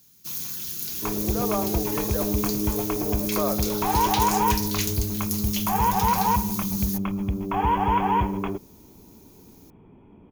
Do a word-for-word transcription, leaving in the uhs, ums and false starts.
Olaba ng'ogenda mu gw'omukaaga.